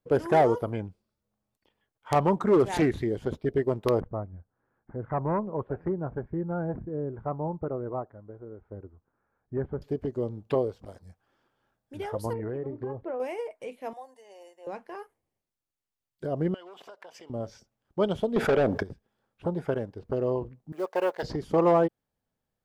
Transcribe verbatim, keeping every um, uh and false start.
Pescado ¿Crudo? también. Jamón crudo, sí, Claro. sí, eso es típico en toda España. El jamón o cecina, cecina es el jamón pero de vaca en vez de de cerdo. Y eso es típico en toda España. El Mira, vos jamón sabés que nunca ibérico. probé el jamón de, de vaca. A mí me gusta casi más. Bueno, son diferentes, son diferentes, pero yo creo que si solo hay